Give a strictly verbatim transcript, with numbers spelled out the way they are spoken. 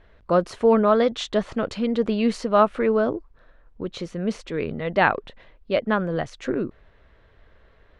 God's foreknowledge doth not hinder the use of our free will, which is a mystery, no doubt, yet none the less true.